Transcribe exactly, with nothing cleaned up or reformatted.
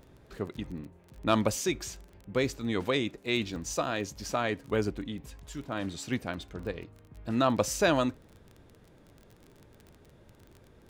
have eaten. Number six. Based on your weight, age and size, decide whether to eat two times or three times per day. And number seven.